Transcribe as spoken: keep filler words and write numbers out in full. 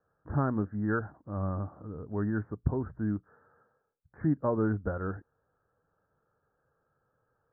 time of year uh, where you're supposed to treat others better.